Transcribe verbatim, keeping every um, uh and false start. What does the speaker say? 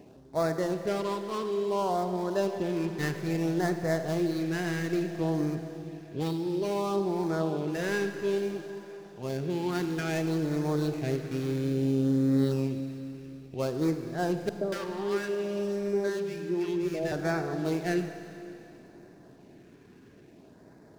قد فرض الله لكم تحلة أيمانكم والله مولاكم وهو العليم الحكيم. وإذ أسر النبي إلى بعض